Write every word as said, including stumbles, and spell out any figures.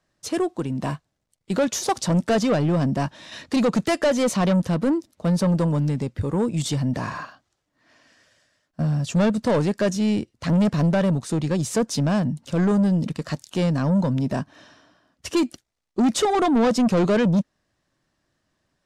새로 꾸린다. 이걸 추석 전까지 완료한다. 그리고 그때까지의 사령탑은 권성동 원내대표로 유지한다. 아, 주말부터 어제까지 당내 반발의 목소리가 있었지만 결론은 이렇게 같게 나온 겁니다. 특히 의총으로 모아진 결과를